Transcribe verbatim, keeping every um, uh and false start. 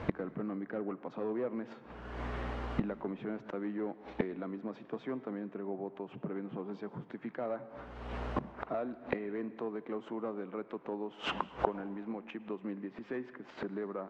del Pleno de mi cargo el pasado viernes, y la Comisión Estavillo, eh, la misma situación, también entregó votos previendo su ausencia justificada al evento de clausura del reto Todos con el mismo Chip dos mil dieciséis, que se celebra